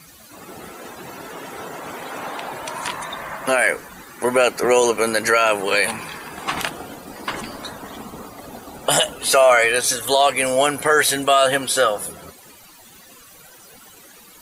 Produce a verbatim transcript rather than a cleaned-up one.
Alright, we're about to roll up in the driveway. Sorry, this is vlogging one person by himself.